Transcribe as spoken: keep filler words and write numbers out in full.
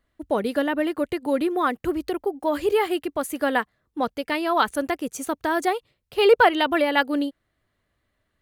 ମୁଁ ପଡ଼ିଗଲାବେଳେ ଗୋଟେ ଗୋଡ଼ି ମୋ ଆଣ୍ଠୁ ଭିତରକୁ ଗହିରିଆ ହେଇକି ପଶିଗଲା । ମତେ କାଇଁ ଆଉ ଆସନ୍ତା କିଛି ସପ୍ତାହ ଯାଏଁ ଖେଳିପାରିଲା ଭଳିଆ ଲାଗୁନି ।